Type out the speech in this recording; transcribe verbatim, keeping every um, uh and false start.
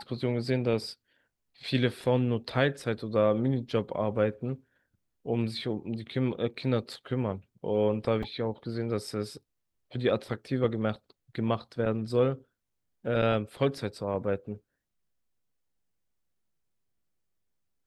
Diskussion gesehen, dass viele Frauen nur Teilzeit oder Minijob arbeiten, um sich um die Kim äh, Kinder zu kümmern. Und da habe ich auch gesehen, dass es für die attraktiver gemacht, gemacht werden soll, ähm, Vollzeit zu arbeiten.